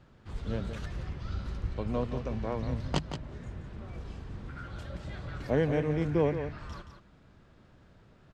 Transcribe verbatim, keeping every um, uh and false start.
Yan. Pag nautot ang baho niya. Ayun, meron din doon.